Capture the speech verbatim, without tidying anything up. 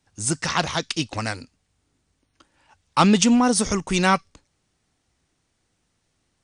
ዝካሓድ ሓቂ ይኮነን ኣብ ምጅማር ዝሑል ኩናት